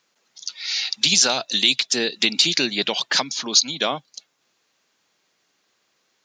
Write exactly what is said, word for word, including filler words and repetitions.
Dieser legte den Titel jedoch kampflos nieder.